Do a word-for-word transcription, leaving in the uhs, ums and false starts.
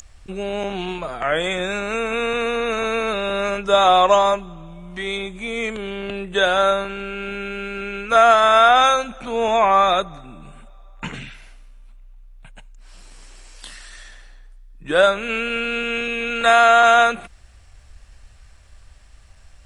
هم عند ربهم جنات عدن جنات